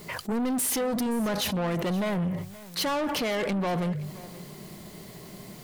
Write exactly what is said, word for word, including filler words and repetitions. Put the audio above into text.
Women still do much more than men. Childcare involving